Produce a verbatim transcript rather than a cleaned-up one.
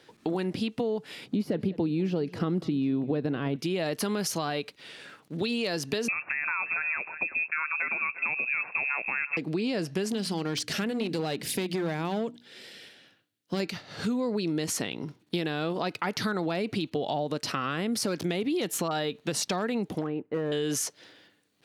When people, you said people usually come to you with an idea, it's almost like we as business like we as business owners kind of need to like figure out like, who are we missing? You know, like I turn away people all the time. So it's maybe it's like the starting point is